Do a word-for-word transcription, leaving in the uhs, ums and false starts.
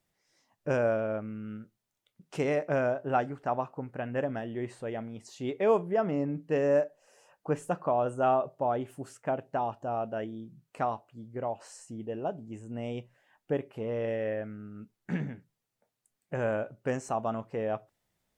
ehm, che eh, l'aiutava a comprendere meglio i suoi amici, e ovviamente questa cosa poi fu scartata dai capi grossi della Disney perché mh, eh, pensavano che